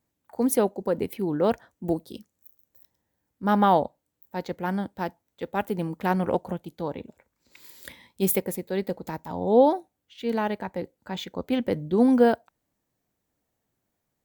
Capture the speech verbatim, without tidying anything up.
cum se ocupă de fiul lor, Bucky. Mama O face, plan, face parte din clanul ocrotitorilor. Este căsătorită cu tata O și îl are ca, pe, ca și copil pe Dungă